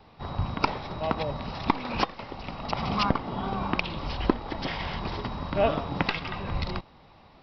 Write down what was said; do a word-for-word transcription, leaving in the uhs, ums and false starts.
Bravo. Ja.